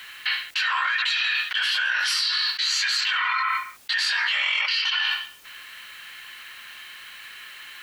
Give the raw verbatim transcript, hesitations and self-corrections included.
Turret defense system disengaged.